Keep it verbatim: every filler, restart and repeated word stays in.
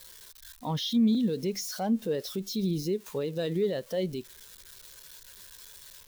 En chimie, le dextrane peut être utilisé pour évaluer la taille des